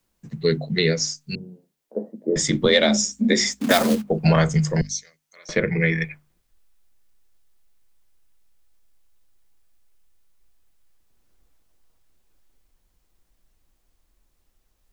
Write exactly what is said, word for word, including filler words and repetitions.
tipo de comidas. Mm, Así que si pudieras des- darme un poco más de información para hacerme una idea.